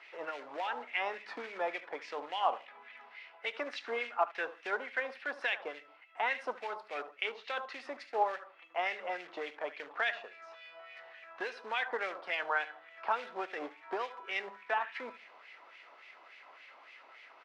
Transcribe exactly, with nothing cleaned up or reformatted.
in a one and two megapixel model. It can stream up to thirty frames per second and supports both H two sixty-four and M J P E G compressions. This microdome camera comes with a built-in factory